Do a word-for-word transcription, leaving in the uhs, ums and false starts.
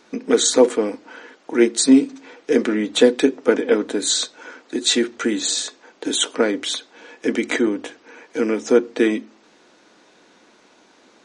must suffer greatly and be rejected by the elders, the chief priests, the scribes, and be killed, and on the third day